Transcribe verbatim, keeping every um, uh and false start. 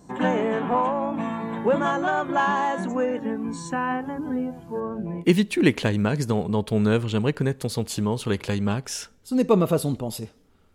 Playing home where my love lies waiting silently for me. Évites-tu les climax dans, dans ton œuvre ? J'aimerais connaître ton sentiment sur les climax. Ce n'est pas ma façon de penser.